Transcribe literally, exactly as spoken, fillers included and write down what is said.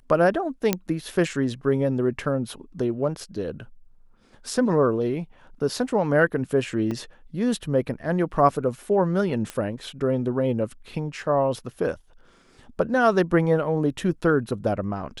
but I don't think these fisheries bring in the returns they once did. Similarly, the Central American fisheries used to make an annual profit of four million francs during the reign of King Charles the Fifth, but now they bring in only two-thirds of that amount.